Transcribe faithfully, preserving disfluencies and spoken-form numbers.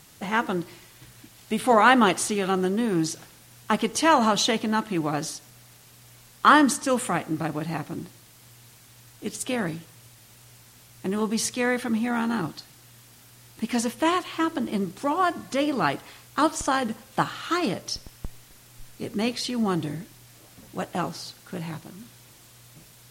happened before I might see it on the news. I could tell how shaken up he was. I'm still frightened by what happened. It's scary. And it will be scary from here on out. Because if that happened in broad daylight outside the Hyatt, it makes you wonder what else could happen.